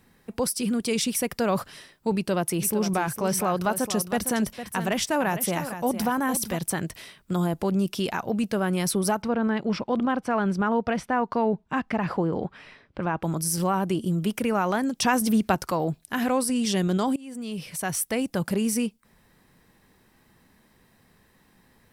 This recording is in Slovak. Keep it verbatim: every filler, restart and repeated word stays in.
postihnutejších sektoroch. V ubytovacích službách klesla o dvadsaťšesť percent a v reštauráciách o dvanásť percent. Mnohé podniky a ubytovania sú zatvorené už od marca len s malou prestávkou a krachujú. Prvá pomoc z vlády im vykryla len časť výpadkov a hrozí, že mnohí z nich sa z tejto krízy